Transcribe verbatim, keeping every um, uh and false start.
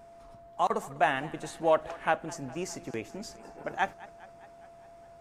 out of band, which is what happens in these situations, but